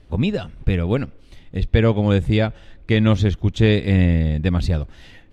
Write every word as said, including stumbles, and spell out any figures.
comida. Pero bueno, espero, como decía, que no se escuche eh, demasiado.